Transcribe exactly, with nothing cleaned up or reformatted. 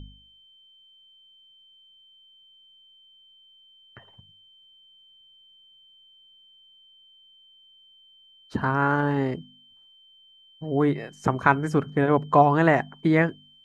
ใช่อุ้ยสำคัญที่สุดคือระบบกรองนี่แหละพี่เอ็ก